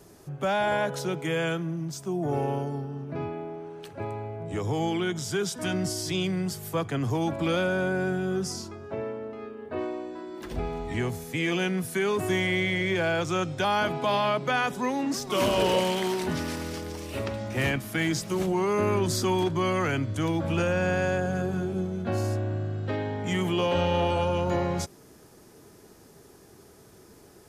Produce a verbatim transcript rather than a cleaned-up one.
Backs against the wall. Your whole existence seems fucking hopeless. You're feeling filthy as a dive bar bathroom stall. Can't face the world sober and dopeless. You've lost